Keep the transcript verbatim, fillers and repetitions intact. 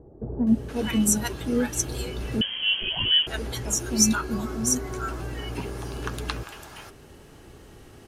Parents had been rescued. Evidence of Stockholm syndrome.